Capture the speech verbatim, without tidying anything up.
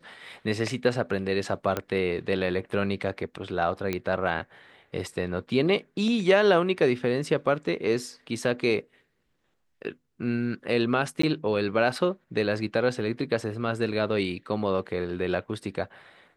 Necesitas aprender esa parte de la electrónica que pues la otra guitarra este no tiene. Y ya la única diferencia aparte es quizá que mm, el mástil o el brazo de las guitarras eléctricas es más delgado y cómodo que el de la acústica.